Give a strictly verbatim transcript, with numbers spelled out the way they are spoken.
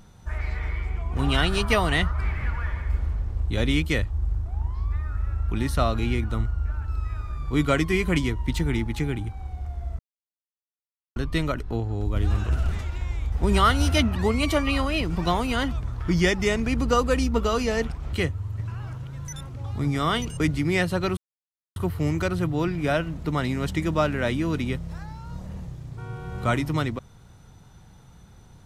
वो यहाँ ये क्या होना है यार? ये क्या है? पुलिस आ गई है एकदम। वही गाड़ी तो ये खड़ी है, पीछे खड़ी है, पीछे खड़ी है। लेते हैं गाड़ी। ओहो गाड़ी बंद हो। वो यहाँ ये क्या गोलियाँ चल रही हैं? वही भगाओ यार। यार ध्यान भाई भगाओ गाड़ी, भगाओ यार। क्या वो यहाँ? भाई जिमी ऐसा कर, उसको फोन कर, उसे बोल यार तुम्हारी यूनिवर्सिटी के बाहर लड़ाई हो रही है, गाड़ी तुम्हारी